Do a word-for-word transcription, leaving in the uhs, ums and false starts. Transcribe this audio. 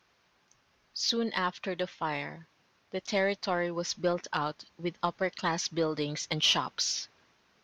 Soon after the fire, the territory was built out with upper-class buildings and shops.